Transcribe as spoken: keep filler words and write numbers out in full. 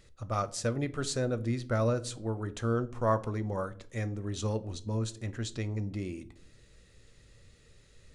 About seventy percent of these ballots were returned properly marked, and the result was most interesting indeed.